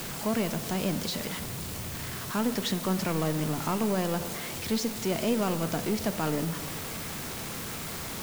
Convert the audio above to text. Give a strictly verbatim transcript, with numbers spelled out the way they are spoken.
korjata tai entisöidä. Hallituksen kontrolloimilla alueilla kristittyjä ei valvota yhtä paljon